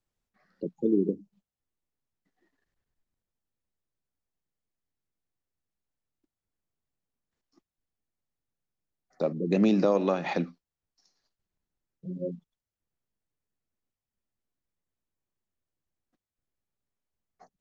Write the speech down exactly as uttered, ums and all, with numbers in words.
طب حلو ده. طب ده جميل ده والله، حلو.